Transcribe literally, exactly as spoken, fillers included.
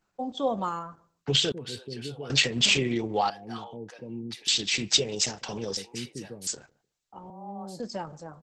工作吗？不是，不是，就是完全去玩，然后跟就是去见一下朋友亲戚这样子。哦，是这样这样。